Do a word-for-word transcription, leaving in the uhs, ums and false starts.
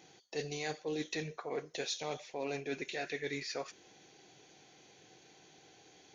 The Neapolitan code does not fall into the categories of